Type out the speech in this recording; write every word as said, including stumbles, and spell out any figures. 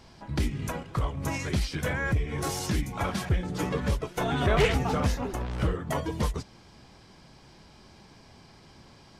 Conversation and Hennessy. I've been to the motherfucking heard motherfuckers.